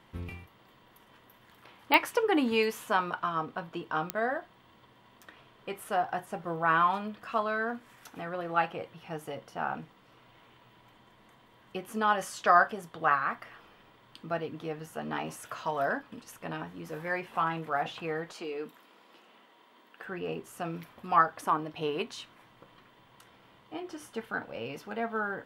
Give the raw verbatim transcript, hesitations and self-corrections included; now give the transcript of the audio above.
Next, I'm going to use some um, of the umber. It's a, it's a brown color, and I really like it because it um, it's not as stark as black, but it gives a nice color. I'm just going to use a very fine brush here to create some marks on the page in just different ways, whatever